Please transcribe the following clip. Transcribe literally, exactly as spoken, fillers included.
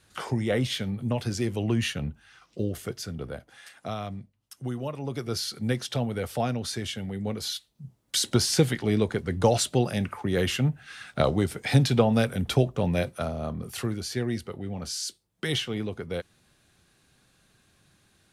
creation, not his evolution, all fits into that. Um, we want to look at this next time with our final session. We want to specifically look at the gospel and creation. Uh, we've hinted on that and talked on that um, through the series, but we want to especially look at that